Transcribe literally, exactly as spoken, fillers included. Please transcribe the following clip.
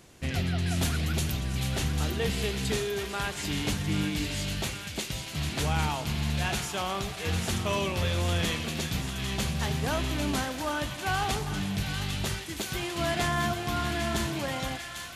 I listen to my C Ds. Wow, that song is totally lame. I go through my wardrobe to see what I want.